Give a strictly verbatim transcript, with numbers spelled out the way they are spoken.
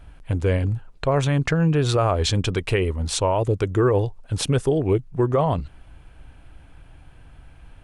And then Tarzan turned his eyes into the cave and saw that the girl and Smith Oldwood were gone.